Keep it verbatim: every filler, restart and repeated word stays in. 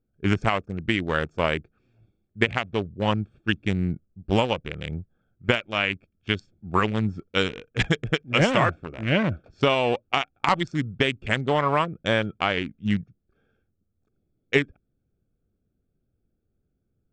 is this how it's going to be, where it's like they have the one freaking blow-up inning that, like, just ruins a, a yeah, start for them. Yeah. So, uh, obviously, they can go on a run, and I, you, it,